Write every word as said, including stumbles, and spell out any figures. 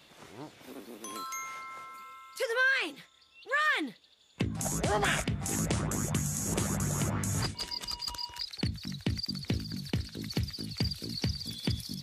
To the mine! Run!